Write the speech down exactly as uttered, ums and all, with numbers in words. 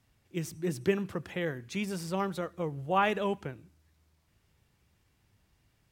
is, is been prepared. Jesus' arms are, are wide open.